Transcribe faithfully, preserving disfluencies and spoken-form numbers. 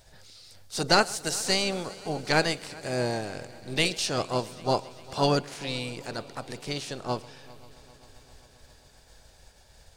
So that's the same organic uh, nature of what poetry and application of